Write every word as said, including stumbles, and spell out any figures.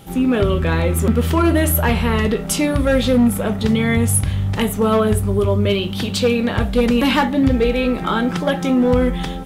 See my little guys. Before this I had two versions of Daenerys as well as the little mini keychain of Dany. I have been debating on collecting more